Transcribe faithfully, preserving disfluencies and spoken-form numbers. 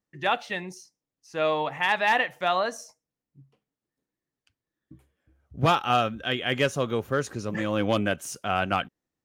introductions. So have at it, fellas. Well, um, I, I guess I'll go first because I'm the only one that's uh, not